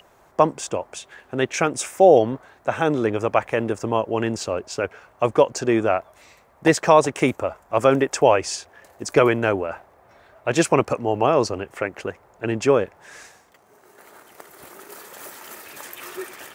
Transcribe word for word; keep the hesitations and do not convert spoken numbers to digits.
bump stops, and they transform the handling of the back end of the Mark one Insight. So I've got to do that. This car's a keeper. I've owned it twice. It's going nowhere. I just want to put more miles on it, frankly, and enjoy it.